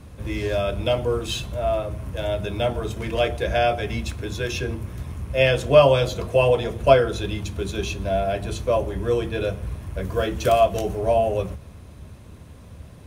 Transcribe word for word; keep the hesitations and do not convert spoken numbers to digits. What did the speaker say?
The uh, numbers, uh, uh, the numbers we like to have at each position, as well as the quality of players at each position. Uh, I just felt we really did a, a great job overall of